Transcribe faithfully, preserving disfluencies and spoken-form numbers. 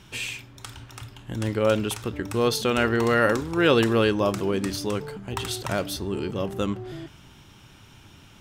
And then go ahead and just put your glowstone everywhere. I really, really love the way these look. I just absolutely love them.